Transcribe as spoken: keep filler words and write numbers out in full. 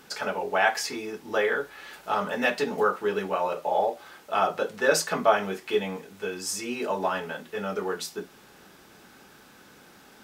It's kind of a waxy layer, um, and that didn't work really well at all. Uh, but this combined with getting the Z alignment, in other words, the